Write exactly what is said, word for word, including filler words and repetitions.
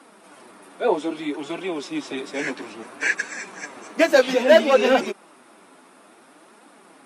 Ouais, aujourd'hui, aujourd'hui aussi, c'est un autre jour.